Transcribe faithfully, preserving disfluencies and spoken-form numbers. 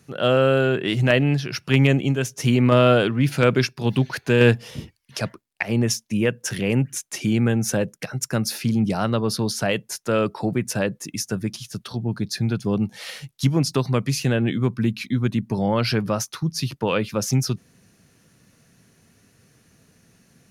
äh, hineinspringen in das Thema Refurbished-Produkte. Ich glaube, eines der Trendthemen seit ganz, ganz vielen Jahren, aber so seit der Covid-Zeit ist da wirklich der Turbo gezündet worden. Gib uns doch mal ein bisschen einen Überblick über die Branche. Was tut sich bei euch? Was sind so